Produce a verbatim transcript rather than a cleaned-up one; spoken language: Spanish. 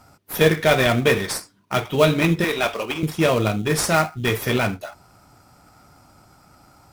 cerca de Amberes, actualmente en la provincia holandesa de Zelanda.